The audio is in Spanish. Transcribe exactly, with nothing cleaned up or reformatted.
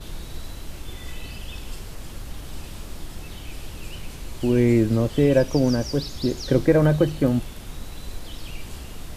Pues no sé, era como una cuestión, creo que era una cuestión